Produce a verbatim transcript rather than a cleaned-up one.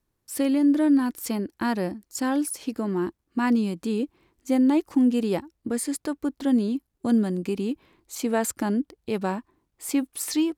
शैलेन्द्र नाथ सेन आरो चार्ल्स हिगमआ मानियो दि जेन्नाय खुंगिरिया वशिष्ठपुत्रनि उनमोनगिरि शिवास्कन्द एबा शिव श्री